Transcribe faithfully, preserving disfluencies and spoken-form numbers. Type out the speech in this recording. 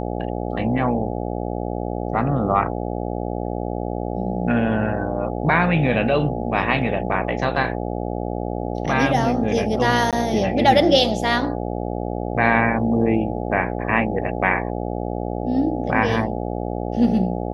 đánh nhau bắn loạn. Ờ, ba mươi người đàn ông và hai người đàn bà, tại sao ta? Biết đâu, thì người ta biết đâu đánh ghen làm sao? ba mươi và hai người đàn bà. Ừ, ba hai